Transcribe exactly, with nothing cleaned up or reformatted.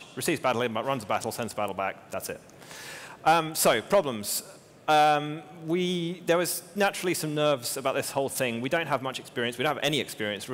receives battle input, runs a battle, sends battle back. That's it. Um, so problems. Um, we, there was naturally some nerves about this whole thing. We don't have much experience. We don't have any experience